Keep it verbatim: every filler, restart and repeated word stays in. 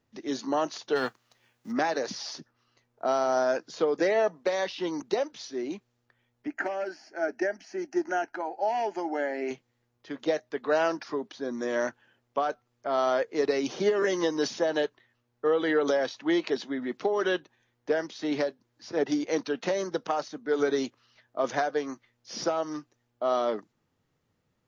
is Monster Mattis. Uh, so they're bashing Dempsey because uh, Dempsey did not go all the way to get the ground troops in there. But uh, at a hearing in the Senate earlier last week, as we reported, Dempsey had said he entertained the possibility of having some uh,